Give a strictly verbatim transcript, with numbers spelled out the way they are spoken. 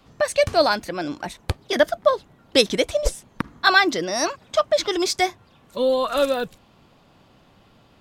Basketbol antrenmanım var. Ya da futbol. Belki de tenis. Aman canım, çok meşgulüm işte. Oo evet.